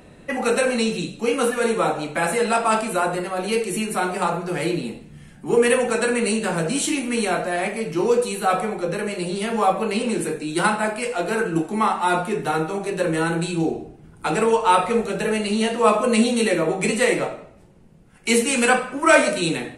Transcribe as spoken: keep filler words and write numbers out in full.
मुकद्दर में नहीं थी, कोई मसले वाली बात नहीं। पैसे अल्लाह पाक की जात देने वाली है, किसी इंसान के हाथ में तो है ही नहीं है, वो मेरे मुकद्दर में नहीं था। हदीस शरीफ में ये आता है कि जो चीज आपके मुकद्दर में नहीं है वो आपको नहीं मिल सकती। यहां तक कि अगर लुकमा आपके दांतों के दरमियान भी हो, अगर वो आपके मुकद्दर में नहीं है तो आपको नहीं मिलेगा, वो गिर जाएगा। इसलिए मेरा पूरा यकीन है